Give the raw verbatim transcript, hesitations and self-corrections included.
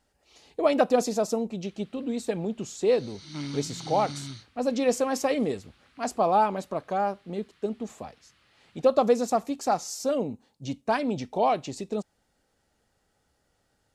Eu ainda tenho a sensação de que tudo isso é muito cedo para esses cortes, mas a direção é essa aí mesmo. Mais para lá, mais para cá, meio que tanto faz. Então talvez essa fixação de timing de corte se transforme